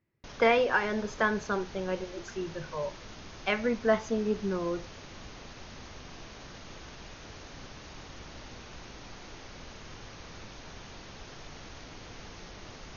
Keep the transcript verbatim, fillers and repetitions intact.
Today I understand something I didn't see before. Every blessing ignored